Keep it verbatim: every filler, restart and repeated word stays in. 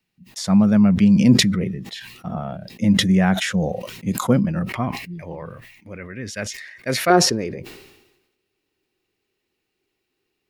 Some of them are being integrated uh, into the actual equipment or pump or whatever it is. That's that's fascinating.